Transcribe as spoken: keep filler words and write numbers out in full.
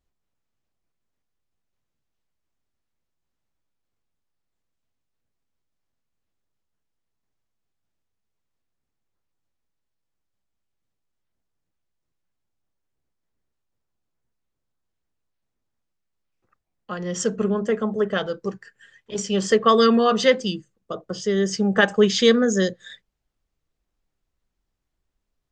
Olha, essa pergunta é complicada, porque, assim, eu sei qual é o meu objetivo. Pode parecer assim um bocado clichê, mas eh,